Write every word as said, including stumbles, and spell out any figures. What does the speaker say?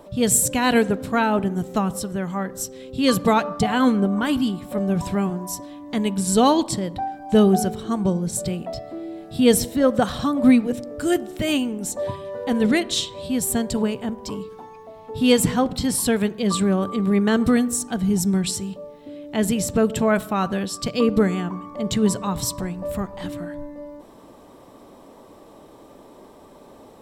He has scattered the proud in the thoughts of their hearts. He has brought down the mighty from their thrones and exalted those of humble estate. He has filled the hungry with good things, and the rich he has sent away empty. He has helped his servant Israel in remembrance of his mercy, as he spoke to our fathers, to Abraham, and to his offspring forever.